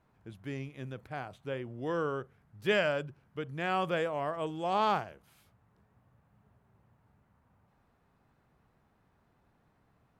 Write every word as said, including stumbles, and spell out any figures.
as being in the past. They were dead, but now they are alive.